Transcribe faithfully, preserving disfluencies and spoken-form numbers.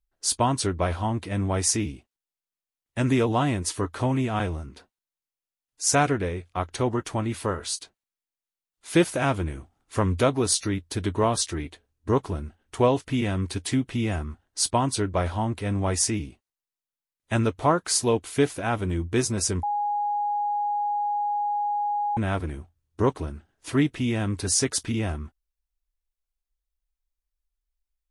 Sponsored by Honk N Y C and the Alliance for Coney Island. Saturday, October twenty-first. Fifth Avenue, from Douglas Street to DeGraw Street, Brooklyn, twelve p m to two p m, sponsored by Honk N Y C and the Park Slope Fifth Avenue Business Imp Avenue, Brooklyn, three p m to six p m